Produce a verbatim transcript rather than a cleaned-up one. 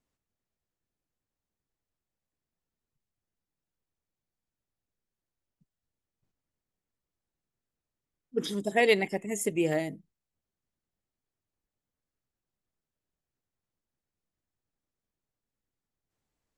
مش متخيل انك هتحس بيها يعني.